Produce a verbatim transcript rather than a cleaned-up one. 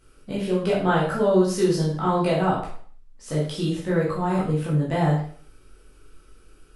"If you'll get my clothes, Susan, I'll get up," said Keith very quietly from the bed.